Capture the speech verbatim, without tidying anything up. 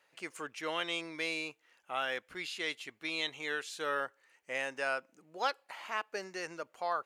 Thank you for joining me. I appreciate you being here, sir. And uh, what happened in the park